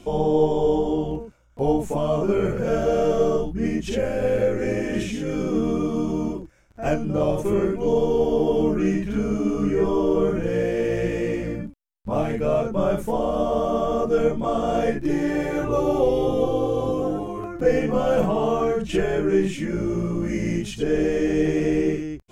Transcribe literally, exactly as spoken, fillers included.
Oh, oh, Father, help me cherish you and offer glory to your name. My God, my Father, my dear Lord, may my heart cherish you each day.